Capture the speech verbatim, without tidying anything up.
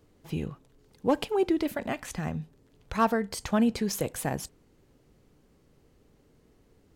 you. What can we do different next time? Proverbs twenty-two six says,